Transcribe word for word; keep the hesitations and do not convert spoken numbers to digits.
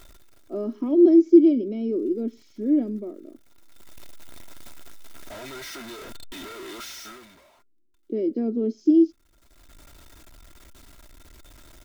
呃，豪门系列里面有一个十人本的。豪门世界里面有一个十人本。对，叫做新。